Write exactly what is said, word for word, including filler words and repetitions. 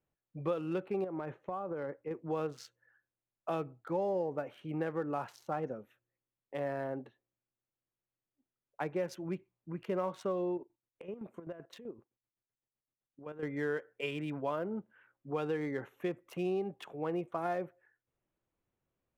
But looking at my father, it was a goal that he never lost sight of. And I guess we we can also aim for that too. Whether you're eighty-one, whether you're fifteen, twenty-five,